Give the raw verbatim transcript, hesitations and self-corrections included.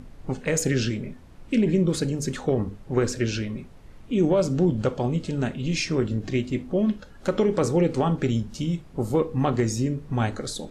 в S-режиме или Windows одиннадцать Home в S-режиме. И у вас будет дополнительно еще один третий пункт, который позволит вам перейти в магазин Microsoft.